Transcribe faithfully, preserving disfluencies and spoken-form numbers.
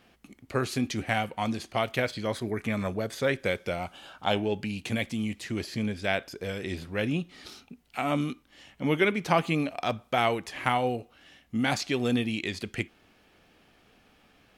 person to have on this podcast. He's also working on a website that uh, I will be connecting you to as soon as that uh, is ready. Um, and we're going to be talking about how masculinity is depicted